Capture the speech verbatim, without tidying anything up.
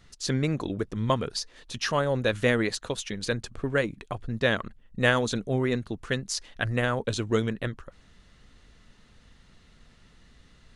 to mingle with the mummers, to try on their various costumes and to parade up and down, now as an Oriental prince and now as a Roman emperor.